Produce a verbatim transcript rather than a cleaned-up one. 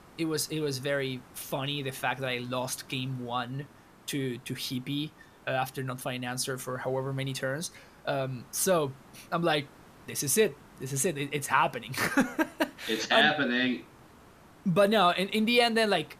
it was it was very funny the fact that I lost game one to to Hippie uh, after not finding an answer for however many turns. Um, so I'm like, this is it. This is it. it it's happening. It's um, happening. But no, in, in the end, then like